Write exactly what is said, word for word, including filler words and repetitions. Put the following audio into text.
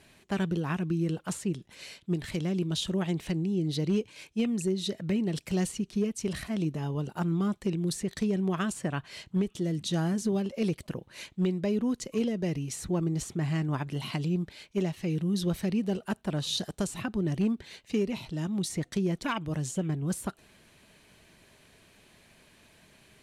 الطرب العربي الأصيل من خلال مشروع فني جريء يمزج بين الكلاسيكيات الخالدة والأنماط الموسيقية المعاصرة مثل الجاز والإلكترو، من بيروت إلى باريس، ومن اسمهان وعبد الحليم إلى فيروز وفريد الأطرش. تصحبنا ريم في رحلة موسيقية تعبر الزمن والثقافة.